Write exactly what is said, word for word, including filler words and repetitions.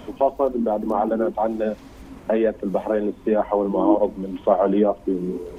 وخاصة بعد ما أعلنت عنه هيئة البحرين للسياحة والمعارض من فعاليات